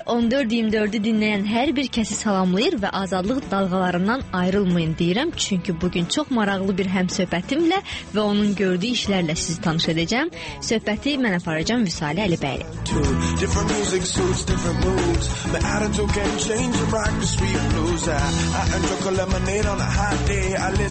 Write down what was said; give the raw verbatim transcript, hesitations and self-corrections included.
on dörd iyirmi dördü dinləyən hər bir kəsi salamlayır və azadlıq dalğalarından ayrılmayın deyirəm. Çünki bugün çox maraqlı bir həmsöhbətimlə və onun gördüyü işlərlə sizi tanış edəcəm. Söhbəti mən aparacam Vüsalə Əlibəyli.